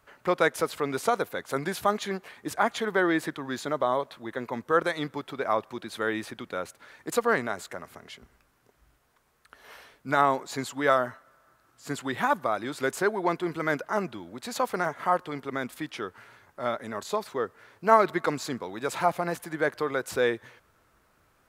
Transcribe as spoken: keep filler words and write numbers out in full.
protects us from the side effects. And this function is actually very easy to reason about. We can compare the input to the output. It's very easy to test. It's a very nice kind of function. Now, since we are Since we have values, let's say we want to implement undo, which is often a hard to implement feature uh, in our software. Now it becomes simple. We just have an S T D vector, let's say,